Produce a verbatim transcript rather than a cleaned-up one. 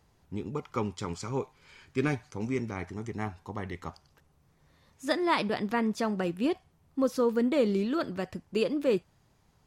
những bất công trong xã hội. Tiến Anh, phóng viên Đài Tiếng nói Việt Nam có bài đề cập. Dẫn lại đoạn văn trong bài viết, một số vấn đề lý luận và thực tiễn về